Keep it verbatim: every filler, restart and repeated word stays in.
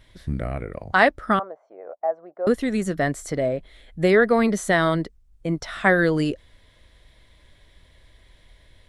Not at all. I promise you, as we go through these events today, they are going to sound entirely